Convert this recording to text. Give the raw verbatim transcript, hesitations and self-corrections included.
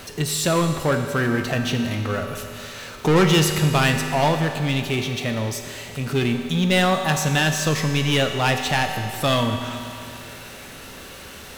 is so important for your retention and growth. Gorgias combines all of your communication channels, including email, S M S, social media, live chat, and phone,